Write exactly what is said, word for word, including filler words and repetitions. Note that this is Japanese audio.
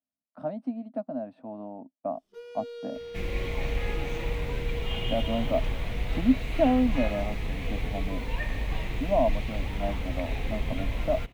噛みちぎりたくなる衝動があって、であとなんかちぎっちゃうんだよね、本当に結構ね。今はもちろんしないけど、なんかめっちゃ